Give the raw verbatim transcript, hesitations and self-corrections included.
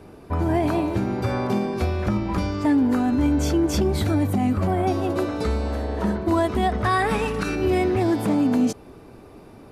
当我们轻轻说再会，我的爱